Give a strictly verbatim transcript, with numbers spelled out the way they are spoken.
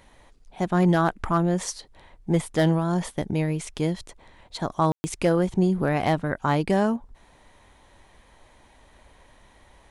Have I not promised Miss Dunross that Mary's gift shall always go with me wherever I go?